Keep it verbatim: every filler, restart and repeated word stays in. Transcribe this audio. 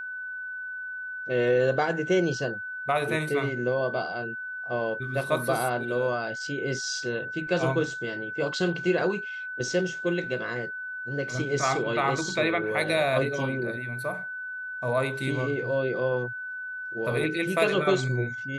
آه، بعد تاني سنة بعد تاني بيبتدي سنة اللي هو بقى اه بتاخد بتتخصص. بقى اللي هو سي اس في كذا اه قسم، يعني في اقسام كتير قوي، بس هي مش في كل الجامعات. عندك سي انت اس عن- انت واي عندكم اس تقريبا حاجة واي اي اي تي تقريبا، صح؟ او اي تي وفي اي برضه. اي اه طب ايه واي ايه في الفرق كذا بقى قسم. بين وفي